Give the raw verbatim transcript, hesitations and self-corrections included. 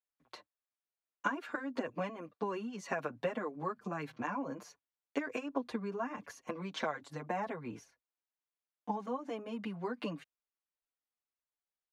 I've heard that when employees have a better work-life balance, they're able to relax and recharge their batteries. Although they may be working